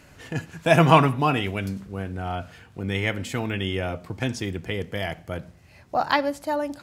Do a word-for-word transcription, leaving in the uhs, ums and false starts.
that amount of money when when uh, when they haven't shown any uh, propensity to pay it back. But well, I was telling